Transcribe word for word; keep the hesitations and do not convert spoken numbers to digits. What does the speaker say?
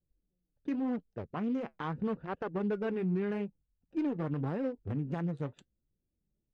के म तपाईँले आफ्नो खाता बन्द गर्ने निर्णय किन गर्नुभयो भनी जान्न सक्छु?